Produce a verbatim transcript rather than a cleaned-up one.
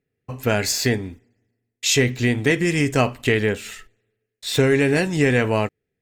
versin şeklinde bir hitap gelir. Söylenen yere var.